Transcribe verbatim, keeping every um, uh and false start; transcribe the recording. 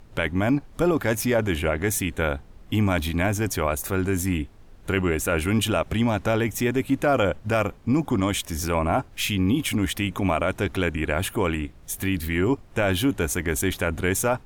Pac-Man pe locația deja găsită. Imaginează-ți o astfel de zi. Trebuie să ajungi la prima ta lecție de chitară, dar nu cunoști zona și nici nu știi cum arată clădirea școlii. Street View te ajută să găsești adresa